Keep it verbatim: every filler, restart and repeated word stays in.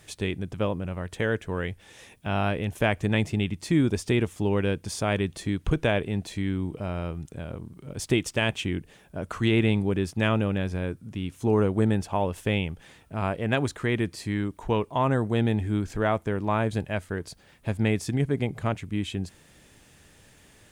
state and the development of our territory. Uh, in fact, in nineteen eighty-two, the state of Florida decided to put that into uh, uh, a state statute, uh, creating what is now known as a, the Florida Women's Hall of Fame. Uh, and that was created to, quote, honor women who throughout their lives and efforts have made significant contributions.